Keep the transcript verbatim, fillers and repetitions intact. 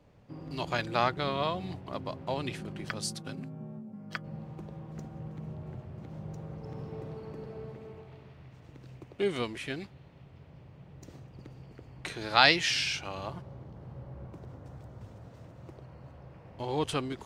Noch ein Lagerraum, aber auch nicht wirklich was drin. Würmchen. Kreischer. Roter Myko.